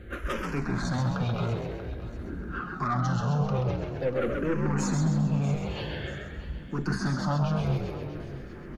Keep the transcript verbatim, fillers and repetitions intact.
They could sing people, but I'm just hoping that with a bit more sympathy with the six hundred.